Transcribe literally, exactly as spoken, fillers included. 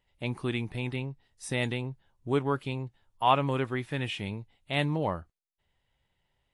including painting, sanding, woodworking, automotive refinishing, and more.